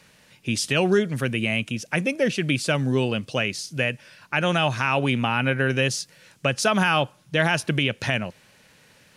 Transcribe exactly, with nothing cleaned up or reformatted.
He's still rooting for the Yankees. I think there should be some rule in place that I don't know how we monitor this, but somehow there has to be a penalty.